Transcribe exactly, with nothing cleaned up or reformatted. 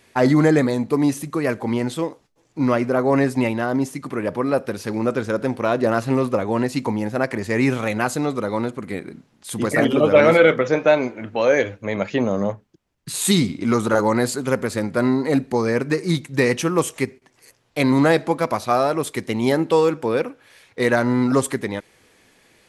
hay un elemento místico y al comienzo no hay dragones ni hay nada místico, pero ya por la ter segunda, tercera temporada ya nacen los dragones y comienzan a crecer y renacen los dragones porque supuestamente... los, los dragones... dragones representan el poder, me imagino, ¿no? Sí, los dragones representan el poder de, y de hecho los que en una época pasada los que tenían todo el poder eran los que tenían